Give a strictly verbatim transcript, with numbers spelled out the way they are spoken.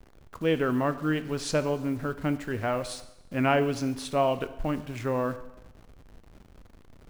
Later, Marguerite was settled in her country house, and I was installed at Pointe du Jour.